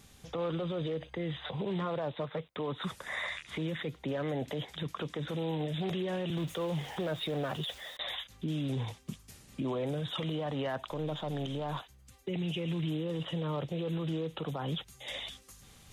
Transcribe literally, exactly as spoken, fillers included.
todos los oyentes, un abrazo afectuoso. Sí, efectivamente, yo creo que es un, es un día de luto nacional y, y bueno, solidaridad con la familia de Miguel Uribe, del senador Miguel Uribe Turbay.